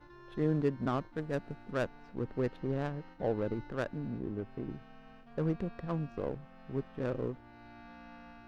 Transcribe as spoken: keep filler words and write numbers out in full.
June did not forget the threats with which he had already threatened Ulysses, so he took counsel with Jove.